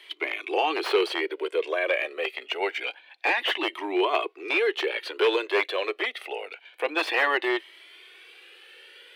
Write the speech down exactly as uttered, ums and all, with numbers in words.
Band, long associated with Atlanta and Macon, Georgia, actually grew up near Jacksonville and Daytona Beach, Florida. From this heritage